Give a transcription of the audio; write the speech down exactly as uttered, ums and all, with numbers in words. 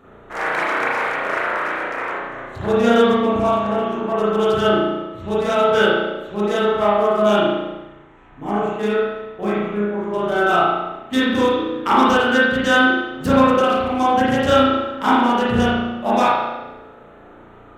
Saudi আরব সুপারিশ করেছেন, Saudi আরবে সৌদি আরবে আপনারা জানেন মানুষকে ওইভাবে পশুয়া দেয় না, কিন্তু আমাদের নেতৃত্ব যেভাবে তারা সম্মান দেখেছেন আমরা দেখেছেন অবাক